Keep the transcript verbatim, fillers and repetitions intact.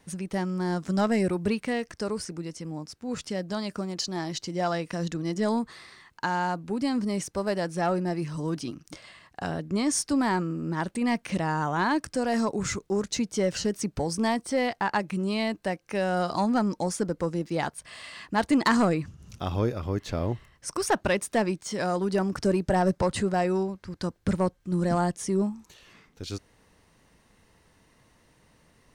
Vítam v novej rubrike, ktorú si budete môcť spúšťať do nekonečna a ešte ďalej každú nedeľu a budem v nej spovedať zaujímavých ľudí. Dnes tu mám Martina Kráľa, ktorého už určite všetci poznáte a ak nie, tak on vám o sebe povie viac. Martin, ahoj. Ahoj, ahoj, čau. Skús sa predstaviť ľuďom, ktorí práve počúvajú túto prvotnú reláciu. Takže